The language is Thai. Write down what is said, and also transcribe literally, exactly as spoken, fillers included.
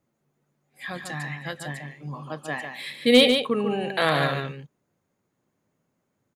เข้าใจ เข้าใจ คุณหมวกเข้าใจ ทีนี้คุณ เอ่อ